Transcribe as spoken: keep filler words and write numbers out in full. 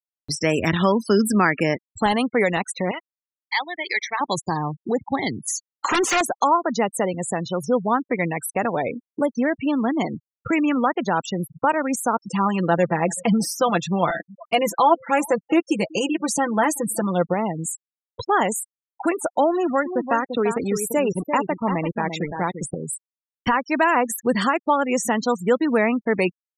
Stay at Whole Foods Market. Planning for your next trip? Elevate your travel style with Quince. Quince has all the jet-setting essentials you'll want for your next getaway, like European linen, premium luggage options, buttery soft Italian leather bags, and so much more. And is all priced at fifty to eighty percent less than similar brands. Plus, Quince only works with factories that use safe and ethical manufacturing practices. Pack your bags with high-quality essentials you'll be wearing for vacation.